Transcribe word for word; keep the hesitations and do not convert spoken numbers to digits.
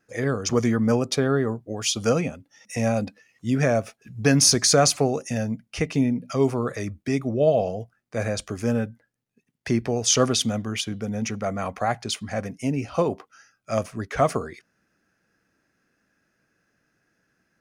errors, whether you're military or, or civilian. And you have been successful in kicking over a big wall that has prevented people, service members who've been injured by malpractice from having any hope of recovery.